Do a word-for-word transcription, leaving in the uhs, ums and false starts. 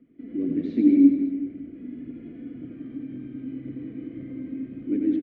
will be singing with his